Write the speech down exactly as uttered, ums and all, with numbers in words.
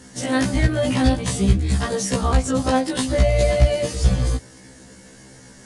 Der Himmel kann dich sehen, alles so heute, sobald du sprichst.